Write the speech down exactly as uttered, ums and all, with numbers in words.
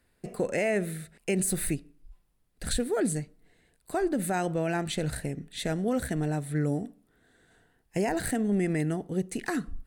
כואב, אינסופי. תחשבו על זה. כל דבר בעולם שלכם שאמרו לכם עליו לא, היה לכם ממנו רתיעה.